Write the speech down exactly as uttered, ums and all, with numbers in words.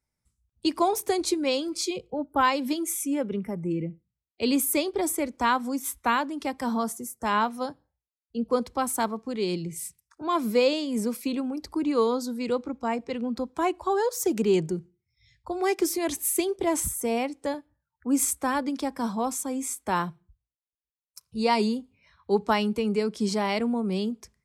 E constantemente o pai vencia a brincadeira. Ele sempre acertava o estado em que a carroça estava enquanto passava por eles. Uma vez, o filho, muito curioso, virou para o pai e perguntou: pai, qual é o segredo? Como é que o senhor sempre acerta o estado em que a carroça está? E aí, o pai entendeu que já era o momento